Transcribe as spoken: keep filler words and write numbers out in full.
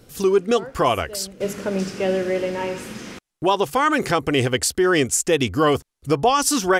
fluid milk products. It's coming together really nice. While the farming company have experienced steady growth, the bosses recognize